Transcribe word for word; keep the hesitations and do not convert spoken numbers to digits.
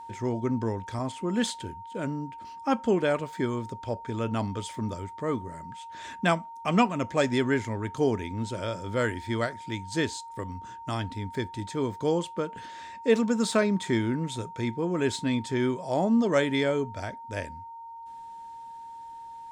organ broadcasts were listed, and I pulled out a few of the popular numbers from those programmes. Now, I'm not going to play the original recordings, uh, very few actually exist from nineteen fifty-two, of course, but it'll be the same tunes that people were listening to on the radio back then.